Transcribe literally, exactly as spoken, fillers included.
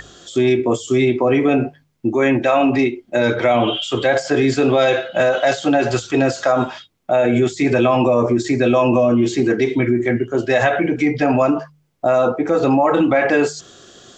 sweep or sweep or even going down the uh, ground. So that's the reason why uh, as soon as the spinners come, uh, you see the long off, you see the long on, you see the deep mid wicket, because they're happy to give them one, uh, because the modern batters